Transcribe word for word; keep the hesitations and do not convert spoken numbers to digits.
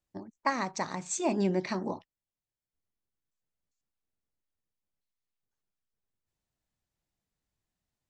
大闸蟹，你有没有看过？